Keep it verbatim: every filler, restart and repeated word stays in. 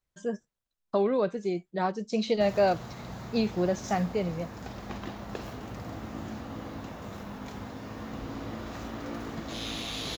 投入我自己，然后就进去那个衣服的商店里面。